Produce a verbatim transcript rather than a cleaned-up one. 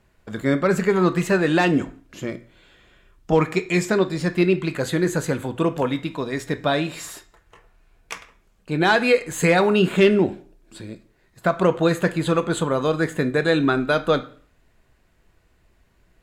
que me parece que es la noticia del año, ¿sí? Porque esta noticia tiene implicaciones hacia el futuro político de este país. Que nadie sea un ingenuo, ¿sí? Esta propuesta que hizo López Obrador de extenderle el mandato al